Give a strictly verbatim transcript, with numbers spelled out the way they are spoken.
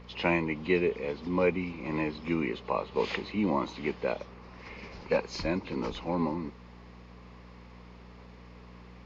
is trying to get it as muddy and as gooey as possible because he wants to get that that scent and those hormones.